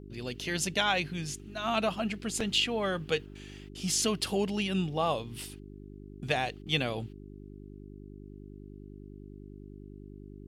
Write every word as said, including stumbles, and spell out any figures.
Like, here's a guy who's not one hundred percent sure, but he's so totally in love that, you know,